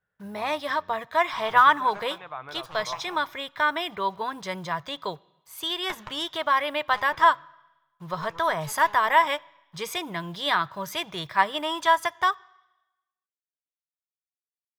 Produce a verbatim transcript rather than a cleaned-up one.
मैं यह पढ़कर हैरान हो गई कि पश्चिम अफ्रीका में डोगोन जनजाति को सीरियस बी के बारे में पता था। वह तो ऐसा तारा है जिसे नंगी आंखों से देखा ही नहीं जा सकता।